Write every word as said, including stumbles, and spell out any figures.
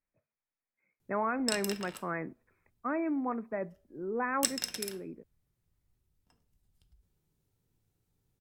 Now, I'm known with my clients, I am one of their loudest cheerleaders.